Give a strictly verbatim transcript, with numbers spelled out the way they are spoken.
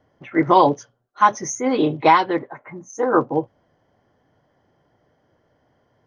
revolt, Hattusili gathered a considerable